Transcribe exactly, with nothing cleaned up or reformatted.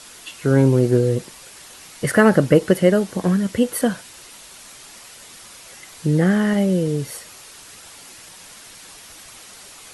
Extremely good. It's kind of like a baked potato, but on a pizza. Nice.